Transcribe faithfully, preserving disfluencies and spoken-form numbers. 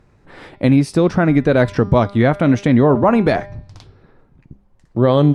And he's still trying to get that extra buck. You have to understand, you're a running back. Run